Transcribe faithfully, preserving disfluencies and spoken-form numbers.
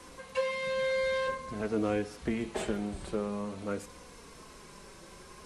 It has a nice beach and uh, nice